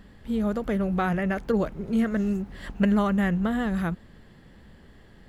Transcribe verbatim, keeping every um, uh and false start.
พี่เขาต้องไปโรงพยาบาลแล้วนะตรวจเนี่ยมันมันรอนานมากค่ะ